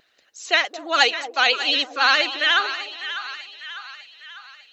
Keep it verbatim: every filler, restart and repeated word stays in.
Set white by e five now.